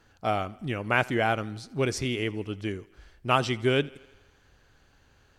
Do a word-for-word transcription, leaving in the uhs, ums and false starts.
Uh, you know, Matthew Adams, what is he able to do? Najee Good,